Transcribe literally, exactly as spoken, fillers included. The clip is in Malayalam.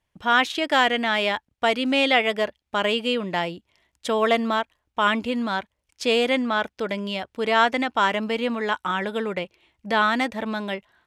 ഭാഷ്യകാരനായ പരിമേലഴഗർ പറയുകയുണ്ടായി, ചോളന്മാർ, പാണ്ഡ്യന്മാർ, ചേരന്മാർ തുടങ്ങിയ പുരാതന പാരമ്പര്യമുള്ള ആളുകളുടെ ദാനധർമ്മങ്ങൾ